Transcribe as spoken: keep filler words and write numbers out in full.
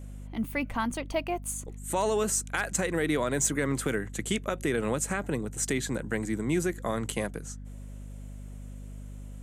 And free concert tickets? Follow us at Titan Radio on Instagram and Twitter to keep updated on what's happening with the station that brings you the music on campus.